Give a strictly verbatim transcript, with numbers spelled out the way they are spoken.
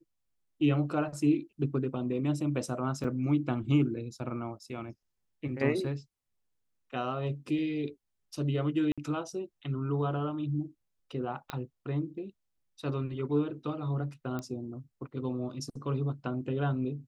Y digamos que ahora sí, después de pandemia, se empezaron a hacer muy tangibles esas renovaciones. Ok. Entonces, cada vez que, o sea, digamos, yo di clase en un lugar ahora mismo que da al frente, o sea, donde yo puedo ver todas las obras que están haciendo, porque como ese colegio es bastante grande,